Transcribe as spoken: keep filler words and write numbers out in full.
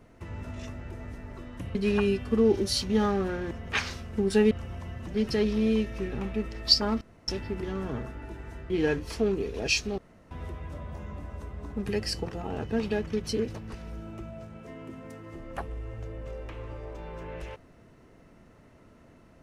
Des colos aussi bien euh, que vous avez détaillé qu'un peu plus simple, c'est ça qui est bien. Euh, et là le fond est vachement complexe comparé à la page d'à côté.